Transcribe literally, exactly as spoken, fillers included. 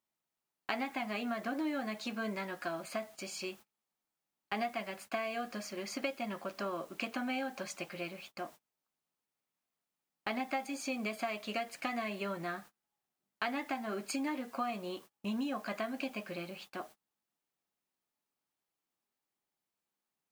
あなたが今どのような気分なのかを察知し、あなたが伝えようとするすべてのことを受け止めようとしてくれる人。あなた自身でさえ気がつかないような、あなたの内なる声に耳を傾けてくれる人。